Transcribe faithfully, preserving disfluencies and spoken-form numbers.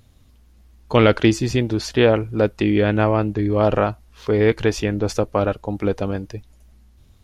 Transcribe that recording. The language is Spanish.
Con la crisis industrial, la actividad en Abandoibarra fue decreciendo hasta parar completamente.